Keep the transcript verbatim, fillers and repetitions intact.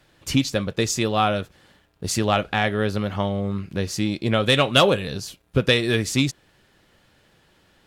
teach them, but they see a lot of they see a lot of agorism at home. They see, you know, they don't know what it is, but they, they see